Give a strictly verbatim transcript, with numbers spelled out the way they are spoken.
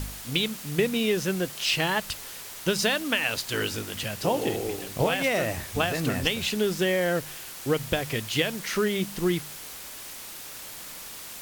Mimi is in the chat. The Zen Master is in the chat. Told you. Oh, Blaster, oh yeah. Blaster Nation is there. Rebecca Gentry, three